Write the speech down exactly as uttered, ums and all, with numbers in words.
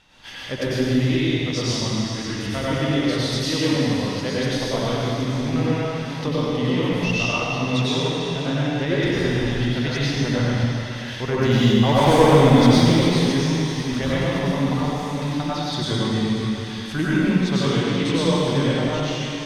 Etwa die Idee, dass man durch freiwillige Assoziierung von selbstverwalteten Kommunen unter Regierung, Staat und Nation einen weltfriedlichen Christen oder die Aufforderung des Bundeswesens, die Trennung von Kopf und Hand zu überwinden. Flügen soll Jesus auf der Welt